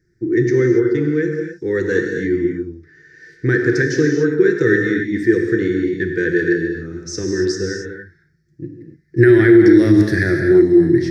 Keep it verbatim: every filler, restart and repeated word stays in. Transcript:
enjoy working with, or that you might potentially work with, or you, you feel pretty embedded in uh, Summers there? No, I would love to have one more mission.